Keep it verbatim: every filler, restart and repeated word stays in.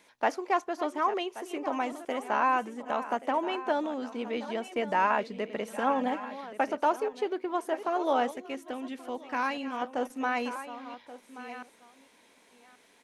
faz com que as pessoas realmente se sintam mais estressadas e tal. Está até aumentando os níveis de ansiedade, depressão, né? Faz total sentido o que você falou, essa questão de focar em notas mais